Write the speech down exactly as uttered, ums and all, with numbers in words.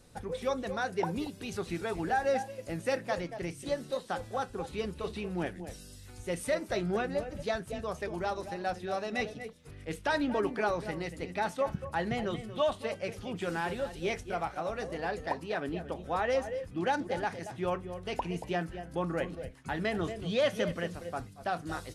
construcción de más de mil pisos irregulares en cerca de trescientos a cuatrocientos inmuebles. sesenta inmuebles ya han sido asegurados en la Ciudad de México. Están involucrados en este caso al menos doce exfuncionarios y extrabajadores de la alcaldía Benito Juárez durante la gestión de Cristian Bonrueri. Al menos diez empresas fantasma